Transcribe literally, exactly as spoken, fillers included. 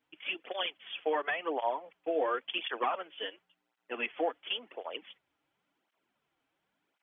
Two points for Magnalong for Keisha Robinson. It'll be fourteen points.